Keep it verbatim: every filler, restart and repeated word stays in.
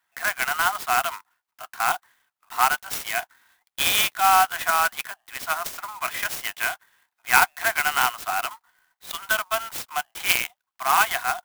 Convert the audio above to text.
ग्रहगणनानुसारं तथा भारतस्य एकादशाधिकद्विसहस्रं वर्षस्य च व्याघ्रगणनानुसारं सुन्दर्बन्स् मध्ये प्रायः